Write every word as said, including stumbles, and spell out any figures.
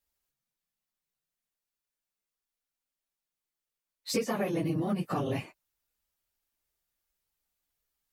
Sisarelleni Monikalle.